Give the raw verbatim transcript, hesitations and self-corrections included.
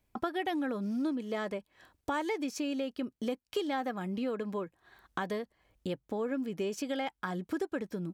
അപകടങ്ങളൊന്നുമില്ലാതെ പല ദിശയിലേക്കും ലക്കില്ലാതെ വണ്ടിയോടുമ്പോൾ അത് എപ്പോഴും വിദേശികളെ അത്ഭുതപ്പെടുത്തുന്നു.